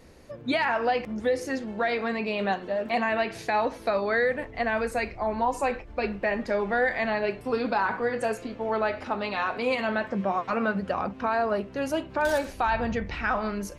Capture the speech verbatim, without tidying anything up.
Yeah, like this is right when the game ended, and I like fell forward, and I was like almost like like bent over, and I like flew backwards as people were like coming at me, and I'm at the bottom of the dog pile. Like there's like probably like five hundred pounds